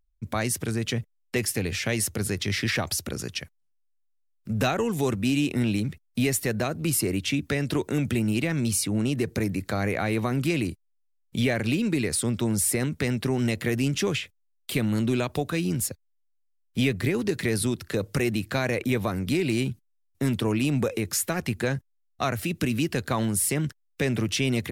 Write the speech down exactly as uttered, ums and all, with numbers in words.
paisprezece, textele șaisprezece și șaptesprezece. Darul vorbirii în limbi este dat bisericii pentru împlinirea misiunii de predicare a Evangheliei, iar limbile sunt un semn pentru necredincioși, chemându-i la pocăință. E greu de crezut că predicarea Evangheliei, într-o limbă extatică, ar fi privită ca un semn pentru cei necredincioși.